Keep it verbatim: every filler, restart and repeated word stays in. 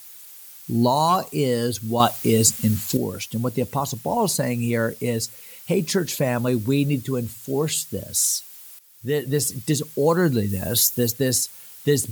Law is what is enforced. And what the Apostle Paul is saying here is, hey, church family, we need to enforce this, this disorderliness, this, this, this